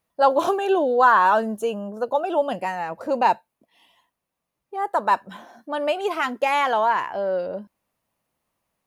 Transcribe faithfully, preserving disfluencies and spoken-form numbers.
เราก็ไม่รู้อะเอาจริงๆเราก็ไม่รู้เหมือนกันอะคือแบบเนี่ยแต่แบบมันไม่มีทางแก้แล้วอะเออ